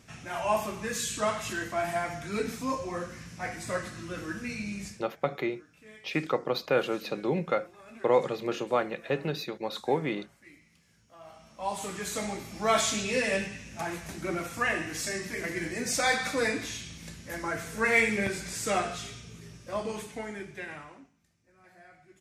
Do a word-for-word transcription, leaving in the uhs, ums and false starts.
Now off of this structure, if I have good footwork, I can start to deliver knees. Навпаки, чітко простежується думка про розмежування етносів Московії. Also, just someone rushing in, I'm going to frame the same thing. I get an inside clinch, and my frame is such, elbows pointed down.